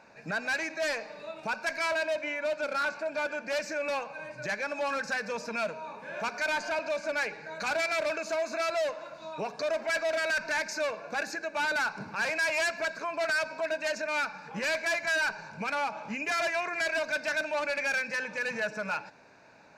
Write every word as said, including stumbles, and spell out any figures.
నన్ను అడిగితే పథకాలు అనేది ఈరోజు రాష్ట్రం కాదు దేశంలో జగన్మోహన్ రెడ్డి సాయి చూస్తున్నారు, పక్క రాష్ట్రాలు చూస్తున్నాయి. కరోనా రెండు సంవత్సరాలు ఒక్క రూపాయి కూడా ట్యాక్స్ పరిస్థితి బాగా, అయినా ఏ పథకం కూడా ఆపకుండా చేసిన ఏకైక మన ఇండియాలో ఎవరున్నారు ఒక జగన్మోహన్ రెడ్డి గారు అని తెలియజేస్తున్నా.